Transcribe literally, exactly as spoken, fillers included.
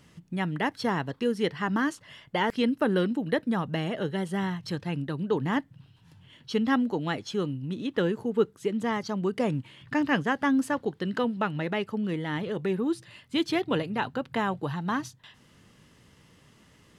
nhằm đáp trả và tiêu diệt Hamas đã khiến phần lớn vùng đất nhỏ bé ở Gaza trở thành đống đổ nát. Chuyến thăm của Ngoại trưởng Mỹ tới khu vực diễn ra trong bối cảnh căng thẳng gia tăng sau cuộc tấn công bằng máy bay không người lái ở Beirut, giết chết một lãnh đạo cấp cao của Hamas.